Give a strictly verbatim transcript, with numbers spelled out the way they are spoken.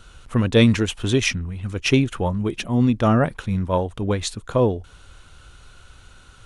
From a dangerous position we have achieved one which only directly involved a waste of coal.